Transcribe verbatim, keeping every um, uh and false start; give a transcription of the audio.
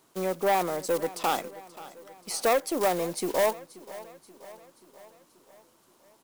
your grammars over time. You start to run into all